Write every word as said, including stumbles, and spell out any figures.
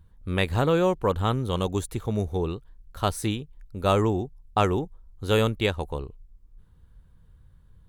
মেঘালয়ৰ প্ৰধান জনগোষ্ঠীসমূহ হ'ল খাচী, গাৰো আৰু জয়ন্তীয়াসকল।